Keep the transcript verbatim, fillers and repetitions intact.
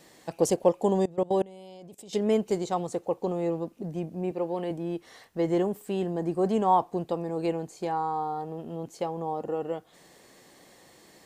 Ecco, se qualcuno mi propone, difficilmente diciamo se qualcuno mi, pro- di- mi propone di vedere un film, dico di no, appunto a meno che non sia, non non sia un horror.